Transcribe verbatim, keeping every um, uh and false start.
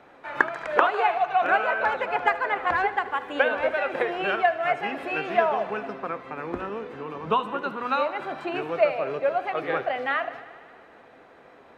Oye, Roger parece que está con el jarabe tapatío. No es sencillo, no es sencillo. Dos vueltas para, para un lado y luego la baja. ¿Dos vueltas para un lado? Tiene su chiste. Yo los he visto entrenar.